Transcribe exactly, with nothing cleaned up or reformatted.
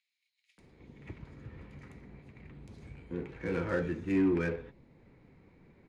And it's kind of hard to do with